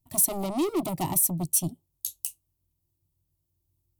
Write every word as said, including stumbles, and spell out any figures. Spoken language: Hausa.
ka sallame ni daga asibiti.